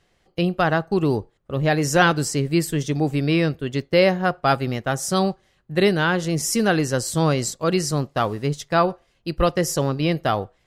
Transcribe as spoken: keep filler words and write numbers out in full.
em Paracuru. Foram realizados serviços de movimento de terra, pavimentação, drenagem, sinalizações horizontal e vertical e proteção ambiental.